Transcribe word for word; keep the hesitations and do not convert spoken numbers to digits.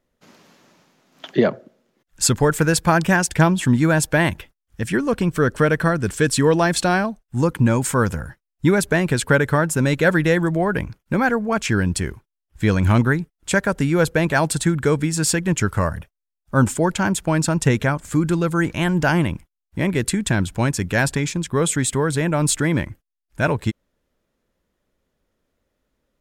Yep. Support for this podcast comes from U S. Bank. If you're looking for a credit card that fits your lifestyle, look no further. U S. Bank has credit cards that make every day rewarding, no matter what you're into. Feeling hungry? Check out the U S. Bank Altitude Go Visa Signature Card. Earn four times points on takeout, food delivery, and dining. And get two times points at gas stations, grocery stores, and on streaming. That'll keep...